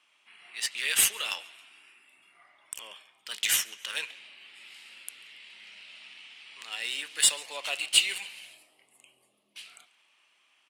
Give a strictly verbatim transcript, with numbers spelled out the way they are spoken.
Esse aqui já é fural. Ó, tanto de furo, tá vendo? Aí o pessoal não coloca aditivo.